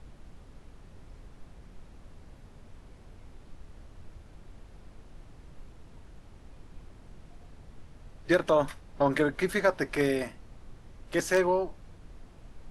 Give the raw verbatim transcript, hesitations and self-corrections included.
Cierto, aunque aquí fíjate que, que ese ego